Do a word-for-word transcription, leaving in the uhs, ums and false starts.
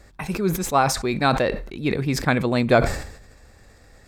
I think it was this last week, not that, you know, he's kind of a lame duck,